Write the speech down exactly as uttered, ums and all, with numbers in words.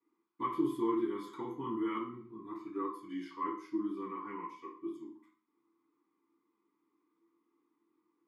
Battus sollte erst Kaufmann werden und hatte dazu die Schreibschule seiner Heimatstadt besucht.